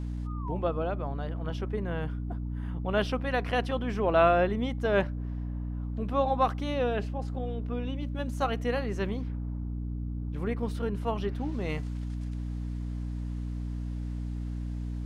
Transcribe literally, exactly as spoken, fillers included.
Bon bah voilà, bah on a, on a chopé une... on a chopé la créature du jour là, limite euh, on peut rembarquer, euh, je pense qu'on peut limite même s'arrêter là les amis. Je voulais construire une forge et tout mais...